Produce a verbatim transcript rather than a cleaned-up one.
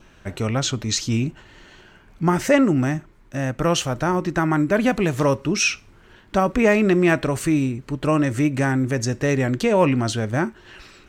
κιόλας ότι ισχύει. Μαθαίνουμε ε, πρόσφατα ότι τα μανιτάρια πλευρό τους, τα οποία είναι μια τροφή που τρώνε vegan, vegetarian και όλοι μας βέβαια,